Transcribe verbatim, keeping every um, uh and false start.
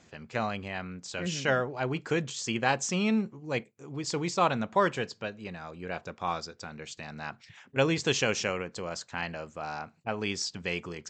him killing him. So mm-hmm. sure, we could see that scene. Like we, so we saw it in the portraits, but you know, you'd have to pause it to understand that. But at least the show showed it to us kind of, uh, at least vaguely